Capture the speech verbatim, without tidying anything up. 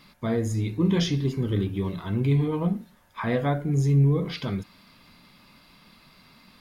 Weil sie unterschiedlichen Religionen angehören, heiraten sie nur standesgemäß.